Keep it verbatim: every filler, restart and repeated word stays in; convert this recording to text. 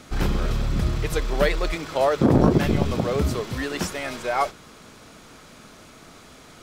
It's a great looking car, the port menu on the road, so it really stands out.